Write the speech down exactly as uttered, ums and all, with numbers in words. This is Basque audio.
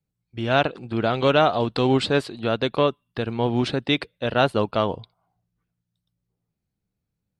Bihar Durangora autobusez joateko termobusetik erraz daukagu.